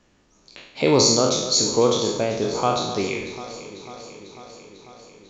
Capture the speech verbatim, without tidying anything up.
He was not supported by the party there.